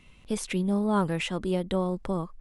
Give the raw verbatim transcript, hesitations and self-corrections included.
History no longer shall be a dull book.